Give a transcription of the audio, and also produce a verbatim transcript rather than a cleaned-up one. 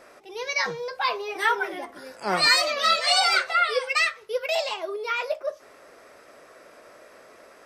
ഇവിടെ ഇവിടെ